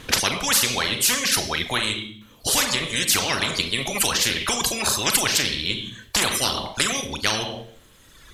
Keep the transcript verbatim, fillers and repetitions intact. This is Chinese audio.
传播行为均属违规，欢迎与九二零影音工作室沟通合作事宜，电话零五幺。